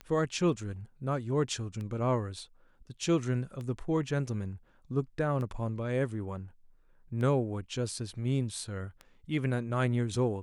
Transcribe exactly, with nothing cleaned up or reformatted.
For our children, not your children but ours, the children of the poor gentleman, looked down upon by everyone, know what justice means, sir, even at nine years old.